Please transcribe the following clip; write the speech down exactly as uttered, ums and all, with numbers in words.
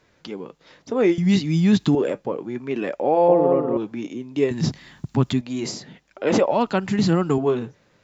Came up. Some more we use we used to work airport. We meet like all around the world, be it Indians, Portuguese, let's say all countries around the world.